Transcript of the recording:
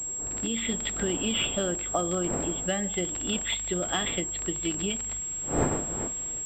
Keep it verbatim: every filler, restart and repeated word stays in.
Исыӡқәа исҳәалак ҟалоит, избанзар, иԥшӡоу ахьӡқәа зегьы